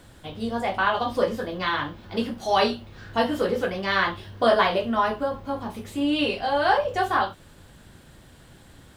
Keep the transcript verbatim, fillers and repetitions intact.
ไอพี่เข้าใจป้าเราต้องสวยที่สุดในงานอันนี้คือ point point คือสวยที่สุดในงานเปิดไหล่เล็กน้อยเพื่อเพิ่มความเซ็กซี่เอ้ยเจ้าสาว